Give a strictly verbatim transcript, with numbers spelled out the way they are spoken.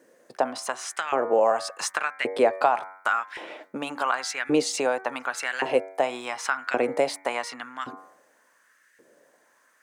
tämmöistä Star Wars-strategiakarttaa, minkälaisia missioita, minkälaisia lähettäjiä, sankarin testejä sinne mahtuu.